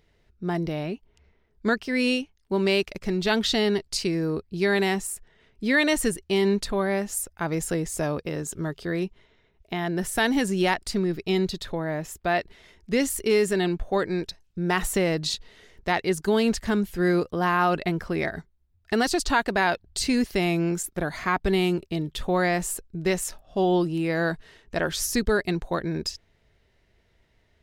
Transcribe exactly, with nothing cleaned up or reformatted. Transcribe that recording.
Monday, Mercury will make a conjunction to Uranus. Uranus is in Taurus, obviously, so is Mercury. And the sun has yet to move into Taurus, but this is an important message that is going to come through loud and clear. And let's just talk about two things that are happening in Taurus this whole year that are super important.